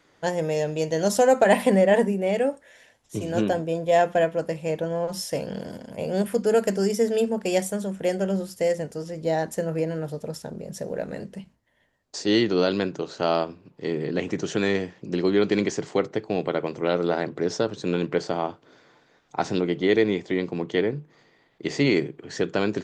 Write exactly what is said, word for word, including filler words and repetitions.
más de medio ambiente, no solo para generar dinero, sino Ujú. también ya para protegernos en, en un futuro que tú dices mismo que ya están sufriendo los de ustedes, entonces ya se nos vienen nosotros también, seguramente. Sí, totalmente. O sea, eh, las instituciones del gobierno tienen que ser fuertes como para controlar las empresas, pues si no las empresas hacen lo que quieren y destruyen como quieren. Y sí, ciertamente